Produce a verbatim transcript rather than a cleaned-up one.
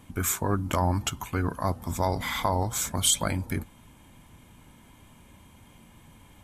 before dawn to clear up Valhalla for slain people.